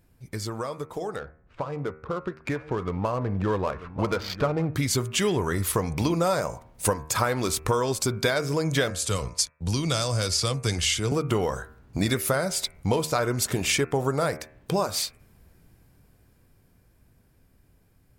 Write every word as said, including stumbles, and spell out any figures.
is around the corner. Find the perfect gift for the mom in your life with a stunning piece of jewelry from Blue Nile. From timeless pearls to dazzling gemstones, Blue Nile has something she'll adore. Need it fast? Most items can ship overnight. Plus,